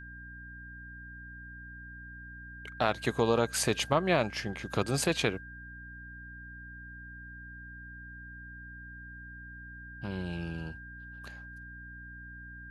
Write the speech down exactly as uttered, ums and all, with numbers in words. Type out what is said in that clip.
Erkek olarak seçmem yani, çünkü kadın seçerim. Hmm.